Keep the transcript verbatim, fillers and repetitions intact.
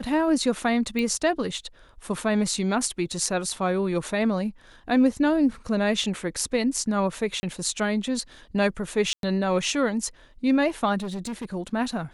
But how is your fame to be established? For famous you must be to satisfy all your family, and with no inclination for expense, no affection for strangers, no profession and no assurance, you may find it a difficult matter.